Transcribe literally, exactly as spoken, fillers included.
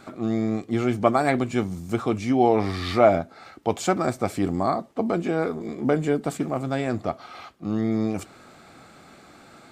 jeżeli w badaniach będzie wychodziło, że potrzebna jest ta firma, to będzie, będzie ta firma wynajęta.